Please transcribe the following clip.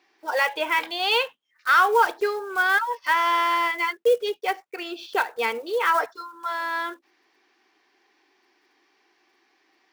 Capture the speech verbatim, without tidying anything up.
Untuk latihan ni, awak cuma uh, nanti teacher screenshot yang ni, awak cuma